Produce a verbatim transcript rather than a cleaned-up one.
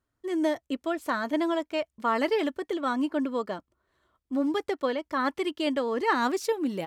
നിന്ന് ഇപ്പോൾ സാധനങ്ങളൊക്കെ വളരെ എളുപ്പത്തിൽ വാങ്ങിക്കൊണ്ടുപോകാം. മുമ്പത്തെ പോലെ കാത്തിരിക്കേണ്ട ഒരു ആവശ്യവുമില്ല.